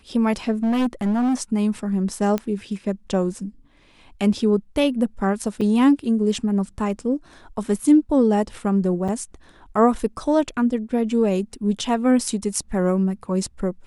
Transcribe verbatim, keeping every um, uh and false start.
he might have made an honest name for himself if he had chosen, and he would take the parts of a young Englishman of title, of a simple lad from the West, or of a college undergraduate, whichever suited Sparrow McCoy's purpose.